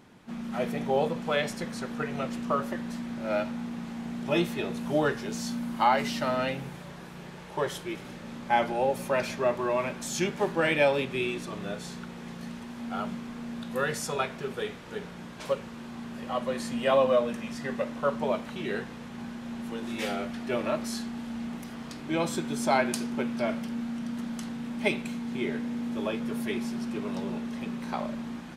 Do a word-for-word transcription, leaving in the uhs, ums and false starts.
I think all the plastics are pretty much perfect. Uh, Playfield's gorgeous, high shine. Of course, we have all fresh rubber on it. Super bright L E Ds on this. Um, very selective. They, they put obviously yellow L E Ds here, but purple up here for the uh, donuts. We also decided to put uh, pink here to light the faces, give them a little pink color.